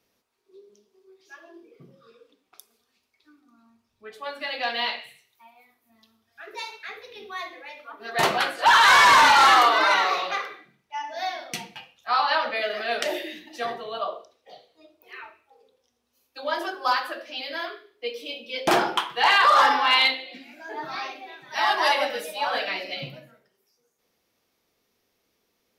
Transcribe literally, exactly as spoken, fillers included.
Which one's going to go next? I don't know. I'm, th I'm thinking one, the red one. The red one's... Oh! Oh, that one barely moved. Jumped a little. The ones with lots of paint in them, they can't get up. That one went... That one went into the ceiling, I think.